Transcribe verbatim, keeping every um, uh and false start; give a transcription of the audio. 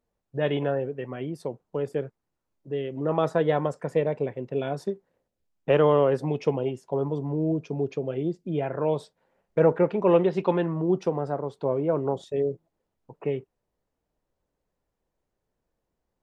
de harina de, de maíz o puede ser de una masa ya más casera que la gente la hace, pero es mucho maíz, comemos mucho, mucho maíz y arroz, pero creo que en Colombia sí comen mucho más arroz todavía o no sé, ok,